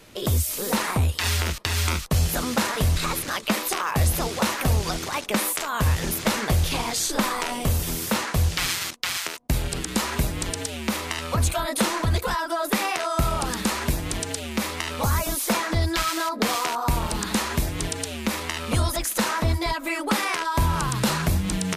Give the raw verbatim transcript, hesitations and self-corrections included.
It's like somebody pass my guitar so I can look like a star and spend the cash like. What you gonna do when the crowd goes A-oh? Why you standing on the wall? Music starting everywhere.